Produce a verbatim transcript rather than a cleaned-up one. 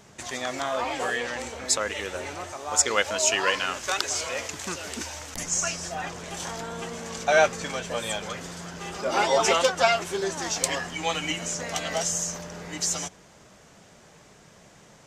I'm not like worried or anything. I'm sorry to hear that. Let's get away from this tree right now. I have too much money on me. So I took that filling station. You want to leave on the rest? Leave some.